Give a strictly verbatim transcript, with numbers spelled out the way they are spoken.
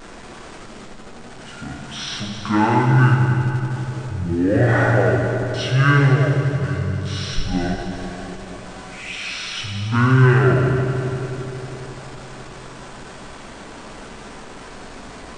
是跟你磨好见名词 smell